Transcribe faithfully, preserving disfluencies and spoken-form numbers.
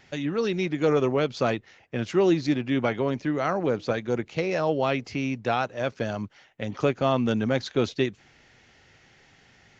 you really need to go to their website, and it's real easy to do by going through our website. Go to K L Y T dot F M and click on the New Mexico State